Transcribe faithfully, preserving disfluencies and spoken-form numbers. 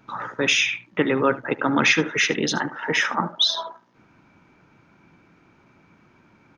fish delivered by commercial fisheries and fish farms.